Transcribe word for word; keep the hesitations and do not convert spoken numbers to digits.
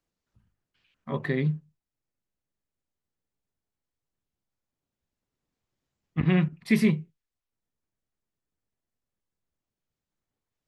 Ok. Ujú, sí, sí.